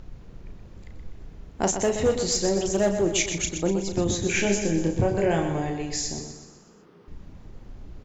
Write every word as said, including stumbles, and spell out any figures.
Оставь это своим разработчикам, чтобы они тебя усовершенствовали до программы, Алиса.